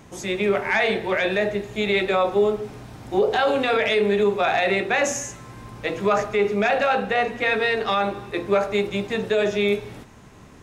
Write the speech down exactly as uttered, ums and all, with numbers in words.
سيري وعيب وعلة تكيري دابون وأو نوعي مروفة أري بس اتوقتت مدى در كمان آن اتوقتت ديت الداجي